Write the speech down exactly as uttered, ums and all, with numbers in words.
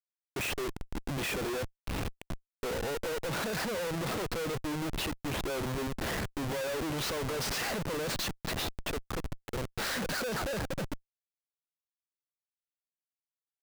işte dışarıya onda fotoğrafını çekmişlerdi. Bayağı ulusal gazeteye falan çıkmış. Çok